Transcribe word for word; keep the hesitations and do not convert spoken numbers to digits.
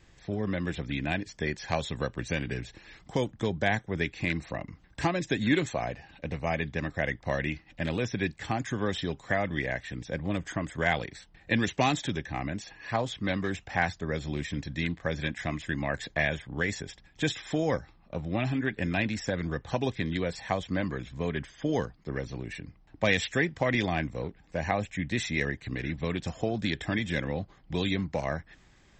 Four members of the United States House of Representatives, quote, go back where they came from. Comments that unified a divided Democratic Party and elicited controversial crowd reactions at one of Trump's rallies. In response to the comments, House members passed a resolution to deem President Trump's remarks as racist. Just four of one hundred ninety-seven Republican U S House members voted for the resolution. By a straight party line vote, the House Judiciary Committee voted to hold the Attorney General, William Barr,